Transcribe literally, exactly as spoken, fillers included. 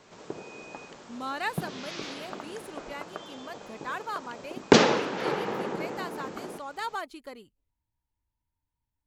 મારા સંબંધીએ વીસ રૂપિયાની કિંમત ઘટાડવા માટે એક ગરીબ વિક્રેતા સાથે સોદાબાજી કરી.